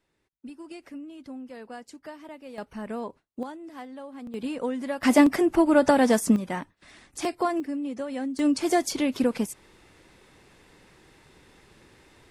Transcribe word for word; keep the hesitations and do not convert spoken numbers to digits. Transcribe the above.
미국의 금리 동결과 주가 하락의 여파로 원 달러 환율이 올 들어 가장 큰 폭으로 떨어졌습니다. 채권 금리도 연중 최저치를 기록했습니다.